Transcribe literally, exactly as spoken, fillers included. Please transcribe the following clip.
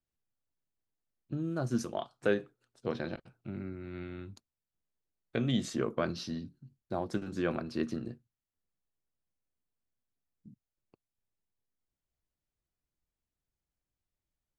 嗯，那是什么啊再我想想，嗯，跟历史有关系，然后政治又蛮接近的。